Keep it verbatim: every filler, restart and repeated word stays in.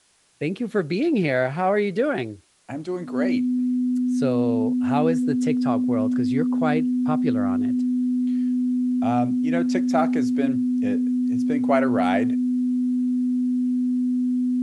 Thank you for being here. How are you doing? I'm doing great. So how is the TikTok world? Because you're quite popular on it. Um, you know, TikTok has been, it, it's been quite a ride.